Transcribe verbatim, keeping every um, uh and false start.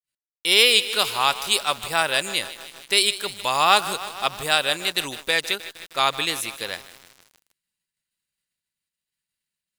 एह् इक हाथी अभयारण्य ते इक बाघ अभयारण्य दे रूपै च काबले-जिकर ऐ।